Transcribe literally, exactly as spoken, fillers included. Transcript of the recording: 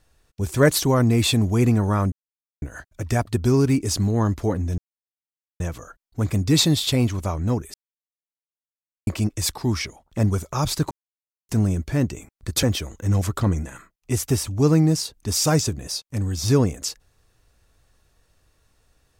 With threats to our nation waiting around, adaptability is more important than ever. When conditions change without notice, thinking is crucial, and with obstacles constantly impending, the potential in overcoming them. It's this willingness, decisiveness, and resilience